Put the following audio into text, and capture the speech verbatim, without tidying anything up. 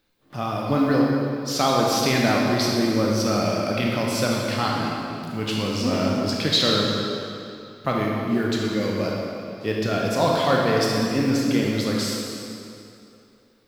Uh, one real solid standout recently was uh, a game called Seventh Continent, which was uh, was a Kickstarter probably a year or two ago, but it uh, it's all card based, and in this game there's like